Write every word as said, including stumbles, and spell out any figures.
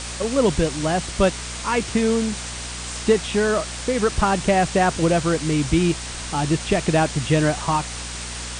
a little bit less, but iTunes, Stitcher, favorite podcast app, whatever it may be, uh, just check it out, Degenerate Hawk